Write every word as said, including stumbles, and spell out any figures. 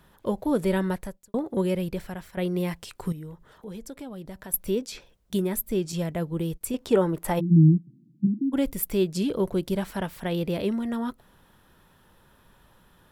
Ũkũhũthĩra matatũ ũgereire barabara-inĩ ya Kikuyu, ũhĩtũke Waithaka stage nginya stage ya Dagoretti kilomita ĩmwe. Dagoretti stage ũkũingĩra barabara ĩrĩa ĩ mwena wa